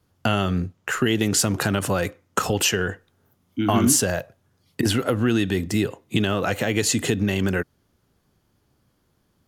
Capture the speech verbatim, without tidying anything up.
um, creating some kind of like culture mm-hmm. on set is a really big deal. You know, like I guess you could name it or